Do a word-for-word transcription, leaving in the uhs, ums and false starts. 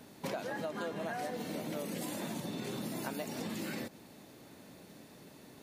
Cả con rau thơm các bạn nhé, thơm ăn đấy.